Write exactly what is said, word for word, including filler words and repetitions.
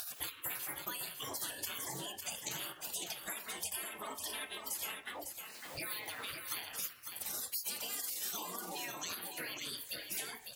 You're on the right path.